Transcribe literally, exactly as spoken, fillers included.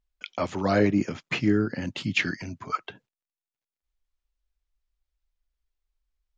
a variety of peer and teacher input.